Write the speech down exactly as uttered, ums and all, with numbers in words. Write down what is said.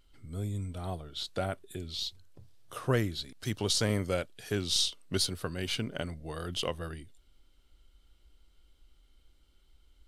Million dollars. That is crazy. People are saying that his misinformation and words are very